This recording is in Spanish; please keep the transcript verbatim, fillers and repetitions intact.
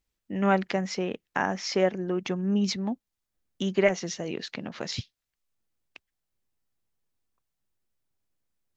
No alcancé a hacerlo yo mismo y gracias a Dios que no fue así.